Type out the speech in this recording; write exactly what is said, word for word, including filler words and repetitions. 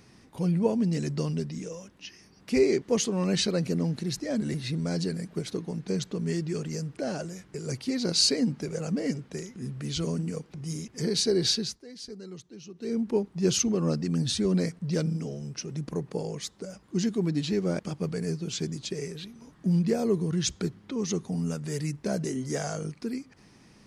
con gli uomini e le donne di oggi, che possono non essere anche non cristiani. Lei si immagina in questo contesto medio orientale. La Chiesa sente veramente il bisogno di essere se stessa e nello stesso tempo di assumere una dimensione di annuncio, di proposta. Così come diceva Papa Benedetto sedicesimo, un dialogo rispettoso con la verità degli altri